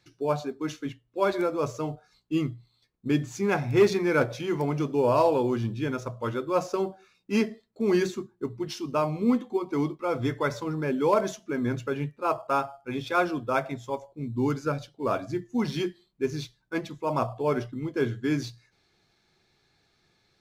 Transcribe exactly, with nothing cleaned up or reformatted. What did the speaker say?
esporte, depois fez pós-graduação em medicina regenerativa, onde eu dou aula hoje em dia nessa pós-graduação, e com isso eu pude estudar muito conteúdo para ver quais são os melhores suplementos para a gente tratar, para a gente ajudar quem sofre com dores articulares e fugir desses anti-inflamatórios que muitas vezes